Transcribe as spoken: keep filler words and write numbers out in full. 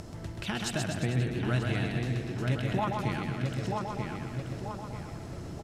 Catch that bandit red-handed. Get clock him. Get clock him.